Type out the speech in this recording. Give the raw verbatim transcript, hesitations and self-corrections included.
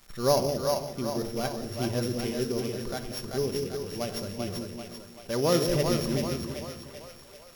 After all, he would reflect as he hesitated over the practicability of his life's ideal. There was heavy grief.